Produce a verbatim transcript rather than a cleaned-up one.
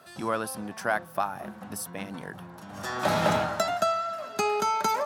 You are listening to track five, The Spaniard.